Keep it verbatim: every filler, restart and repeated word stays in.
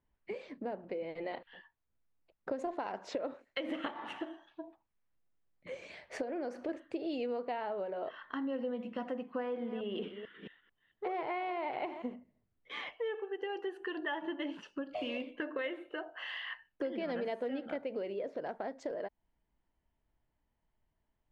Va bene. Cosa faccio? Esatto. Sono uno sportivo, cavolo. Ah, mi ero dimenticata di quelli. Eh, eh. Mi ero completamente scordata degli sportivi, tutto questo. Tu che hai Allora, nominato ogni sono... categoria sulla faccia della...